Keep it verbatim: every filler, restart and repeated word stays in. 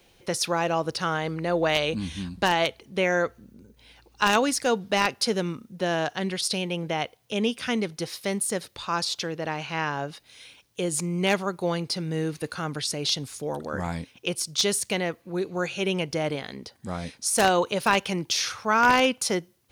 this right all the time. No way. Mm-hmm. But there, I always go back to the the understanding that any kind of defensive posture that I have is never going to move the conversation forward. Right. It's just going to, we're hitting a dead end. Right. So if I can try to